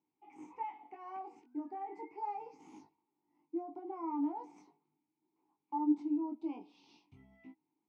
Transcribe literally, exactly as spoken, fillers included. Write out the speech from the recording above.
Next step, girls, you're going to place your bananas onto your dish.